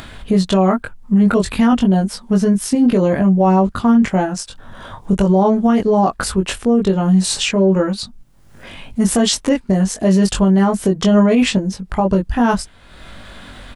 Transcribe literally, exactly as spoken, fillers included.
His dark, wrinkled countenance was in singular and wild contrast with the long white locks which floated on his shoulders, in such thickness as is to announce that generations had probably passed.